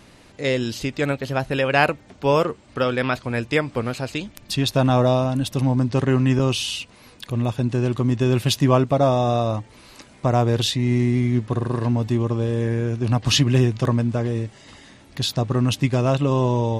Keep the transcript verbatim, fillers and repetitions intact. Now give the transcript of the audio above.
el sitio en el que se va a celebrar por problemas con el tiempo, ¿no es así? Sí, están ahora en estos momentos reunidos con la gente del comité del festival para, para ver si por motivos de, de una posible tormenta que, que está pronosticada lo,